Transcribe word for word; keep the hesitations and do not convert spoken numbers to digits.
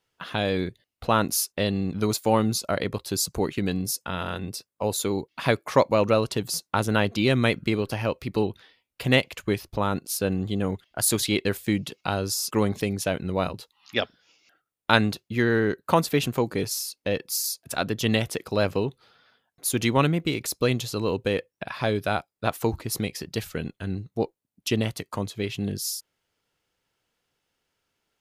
how plants in those forms are able to support humans, and also how crop wild relatives as an idea might be able to help people connect with plants and, you know, associate their food as growing things out in the wild. Yep. And your conservation focus, it's it's at the genetic level. So do you want to maybe explain just a little bit how that, that focus makes it different and what genetic conservation is?